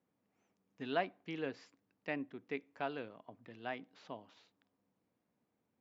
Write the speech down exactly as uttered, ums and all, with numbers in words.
the light pillars tend to take colour of the light source